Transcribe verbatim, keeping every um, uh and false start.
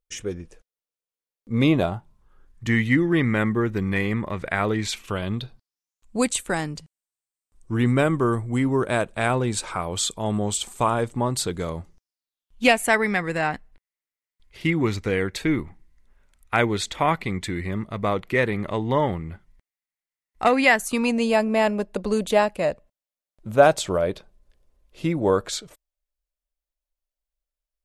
گوش بدید. Mina, do you remember the name of Allie's friend? Which friend? Remember, we were at Allie's house almost five months ago. Yes, I remember that. He was there too. I was talking to him about getting a loan. Oh yes, you mean the young man with the blue jacket. That's right. He works